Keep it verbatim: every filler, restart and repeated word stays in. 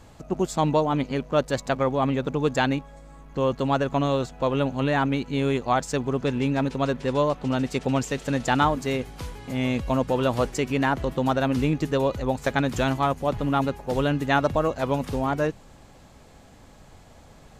যতটুকু সম্ভব আমি হেল্প করার চেষ্টা করব আমি যতটুকু জানি। তো তোমাদের কোনো প্রবলেম হলে আমি ওই হোয়াটসঅ্যাপ গ্রুপের লিঙ্ক আমি তোমাদের দেবো, তোমরা নিচে কমেন্ট সেকশানে জানাও যে কোনো প্রবলেম হচ্ছে কি না। তো তোমাদের আমি লিঙ্কটি দেবো এবং সেখানে জয়েন হওয়ার পর তোমরা আমাকে প্রবলেমটি জানাতে পারো এবং তোমাদের